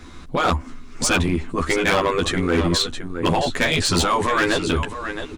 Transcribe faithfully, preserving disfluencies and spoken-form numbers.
"Well," said he, looking down on the two ladies, "the whole case is over and ended.